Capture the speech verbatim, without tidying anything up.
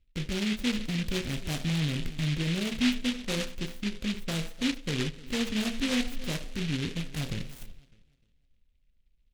The Blanches entered at that moment, and the Americans were forced to seat themselves hastily so as not to obstruct the view of others.